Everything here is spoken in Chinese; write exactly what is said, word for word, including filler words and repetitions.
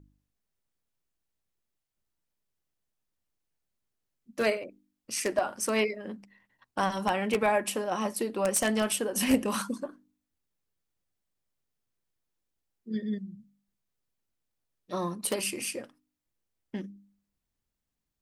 对，是的，所以，嗯，反正这边儿吃的还最多，香蕉吃的最多。嗯嗯嗯，确实是，嗯。